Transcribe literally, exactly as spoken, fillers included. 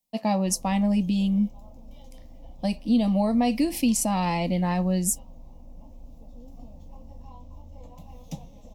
like I was finally being, like, you know, more of my goofy side, and I was